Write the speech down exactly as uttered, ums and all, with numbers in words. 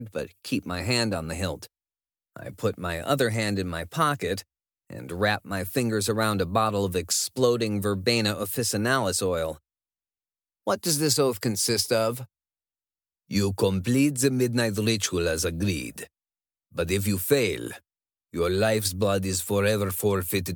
but keep my hand on the hilt. I put my other hand in my pocket and wrap my fingers around a bottle of exploding Verbena officinalis oil. What does this oath consist of? You complete the midnight ritual as agreed. But if you fail, your life's blood is forever forfeited